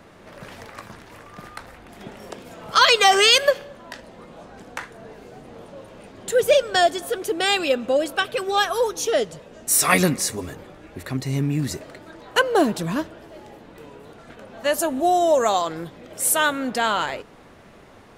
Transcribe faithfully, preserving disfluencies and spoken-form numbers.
I know him! 'Twas him murdered some Temerian boys back in White Orchard. Silence, woman. We've come to hear music. A murderer? There's a war on. Some die.